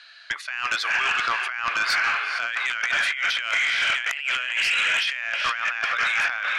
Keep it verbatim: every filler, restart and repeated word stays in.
founders or will become founders, uh, you know, in the future, you know, any learnings that you can share around that that you've had?